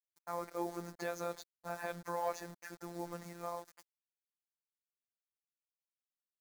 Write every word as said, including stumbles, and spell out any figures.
out over the desert, that had brought him to the woman he loved.